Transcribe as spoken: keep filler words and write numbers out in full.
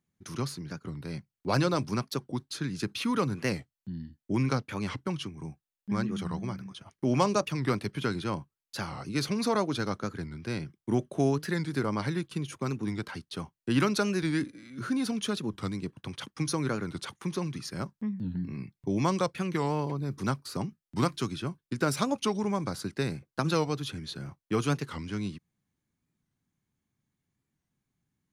누렸습니다. 그런데 완연한 문학적 꽃을 이제 피우려는데 음. 온갖 병의 합병증으로 그만 음. 요절하고 마는 거죠. 오만과 평교한 대표작이죠. 자, 이게 성서라고 제가 아까 그랬는데 로코, 트렌드 드라마, 할리퀸이 추구하는 모든 게 다 있죠. 이런 장르들이 흔히 성취하지 못하는 게 보통 작품성이라 그러는데 작품성도 있어요. 음. 음. 오만과 편견의 문학성, 문학적이죠. 일단 상업적으로만 봤을 때 남자가 봐도 재밌어요. 여주한테 감정이